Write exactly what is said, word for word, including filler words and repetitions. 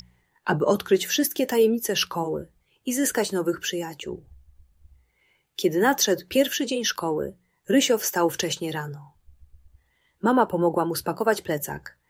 aby odkryć wszystkie tajemnice szkoły i zyskać nowych przyjaciół. Kiedy nadszedł pierwszy dzień szkoły, Rysio wstał wcześnie rano. Mama pomogła mu spakować plecak,